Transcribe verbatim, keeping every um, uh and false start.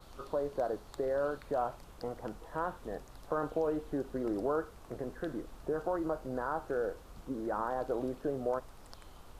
a workplace that is fair, just, and compassionate for employees to freely work and contribute. Therefore, you must master D E I as it leads to a more